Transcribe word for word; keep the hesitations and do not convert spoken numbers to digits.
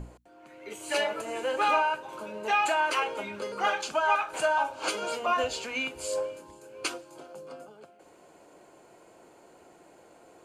It's seven o'clock on the dot. I'm in my drop top, in the streets.